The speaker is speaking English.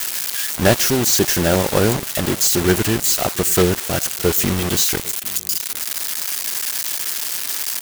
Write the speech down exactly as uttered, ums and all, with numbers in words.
Natural citronella oil and its derivatives are preferred by the perfume industry.